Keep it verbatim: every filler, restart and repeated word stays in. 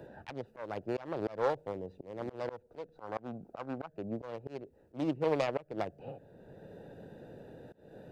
I just felt like, yeah, I'm going to let off on this, man. I'm going to let off clips on every, every record. You're going to hear it, leave hearing that record like, damn.